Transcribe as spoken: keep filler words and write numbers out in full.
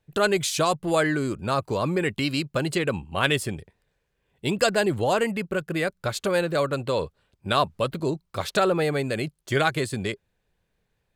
Electronics shop వాళ్ళు నాకు అమ్మిన టీవీ పనిచేయడం మానేసింది, ఇంకా దాని వారంటీ ప్రక్రియ కష్టమైనది అవడంతో నా బతుకు కష్టాలమయమైందని చిరాకేసింది.